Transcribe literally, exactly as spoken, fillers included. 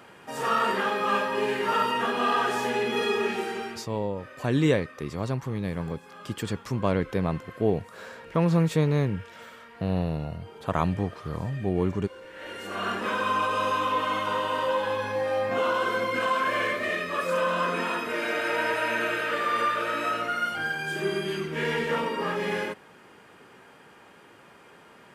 그래서 관리할 때 이제 화장품이나 이런 거 기초 제품 바를 때만 보고 평상시에는 어, 잘 안 보고요. 뭐 얼굴에